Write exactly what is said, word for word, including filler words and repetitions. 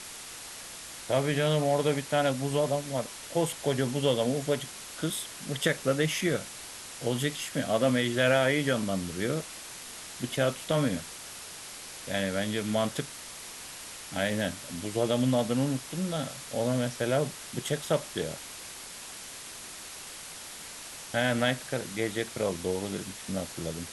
Tabii canım, orada bir tane buz adam var. Koskoca buz adamı ufacık kız bıçakla deşiyor. Olacak iş mi? Adam ejderhayı canlandırıyor. Bıçağı tutamıyor. Yani bence mantık, aynen. Buz adamın adını unuttum da ona mesela bıçak saplıyor. He, Night Kra- Gece Kralı, doğru dedim, şimdi hatırladım.